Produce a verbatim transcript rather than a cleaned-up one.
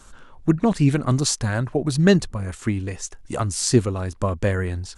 would not even understand what was meant by a free list, the uncivilized barbarians.